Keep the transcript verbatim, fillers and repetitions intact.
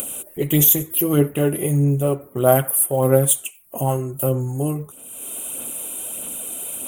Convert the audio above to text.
It is situated in the Black Forest on the Murg